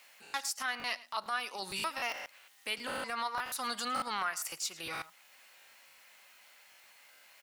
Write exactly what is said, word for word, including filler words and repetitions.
Kaç tane aday oluyor ve belli oylamalar sonucunda bunlar seçiliyor.